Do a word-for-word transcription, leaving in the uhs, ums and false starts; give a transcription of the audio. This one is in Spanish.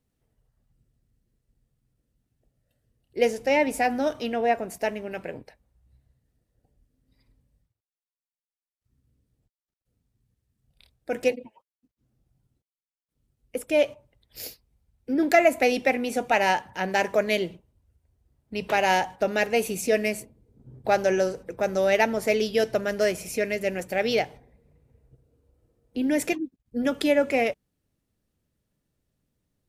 Les estoy avisando y no voy a contestar ninguna pregunta. Porque es que nunca les pedí permiso para andar con él, ni para tomar decisiones cuando, los, cuando éramos él y yo tomando decisiones de nuestra vida. Y no es que no quiero que